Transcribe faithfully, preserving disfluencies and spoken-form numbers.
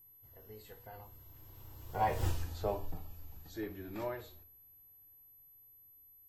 at least your fennel. Alright, so saved you the noise.